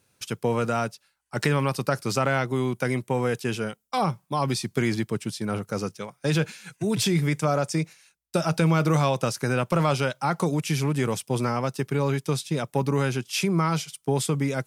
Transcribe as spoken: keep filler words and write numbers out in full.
môžete povedať a keď vám na to takto zareagujú, tak im poviete, že a, mal by si prísť vypočuť si nášho kazateľa. Hej, že učí ich vytvárať si. A to je moja druhá otázka. Teda prvá, že ako učíš ľudí rozpoznávať tie príležitosti a po druhé, že či máš spôsoby,